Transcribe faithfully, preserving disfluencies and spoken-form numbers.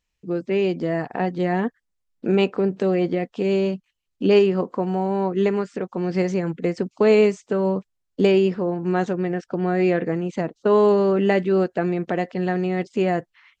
amigos de ella allá, me contó ella que le dijo cómo, le mostró cómo se hacía un presupuesto, le dijo más o menos cómo debía organizar todo, la ayudó también para que en la universidad